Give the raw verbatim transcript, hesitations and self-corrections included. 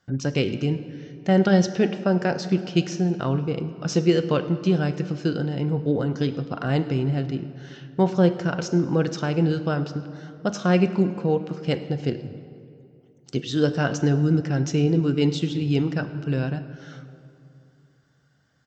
Han så galt igen, da Andreas Pynt for en gangs skyld kiksede en aflevering og serverede bolden direkte for fødderne af en Hobro-angriber på egen banehalvdel, hvor Frederik Carlsen måtte trække nødbremsen og trække et gult kort på kanten af feltet. Det betyder, at Carlsen er ude med karantæne mod Vendsyssel i hjemmekampen på lørdag,